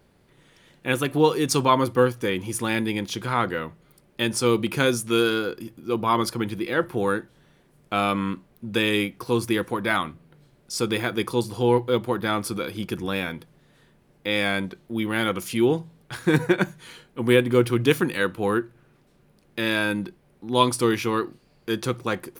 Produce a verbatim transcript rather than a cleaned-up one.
And it's like, well, it's Obama's birthday, and he's landing in Chicago. And so because the Obama's coming to the airport, um, they closed the airport down. So they had they closed the whole airport down so that he could land. And we ran out of fuel, and we had to go to a different airport. And long story short, it took like